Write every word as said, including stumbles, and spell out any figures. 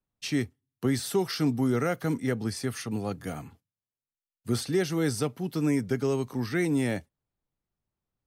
по иссохшим буеракам и облысевшим лагам. Выслеживая запутанные до головокружения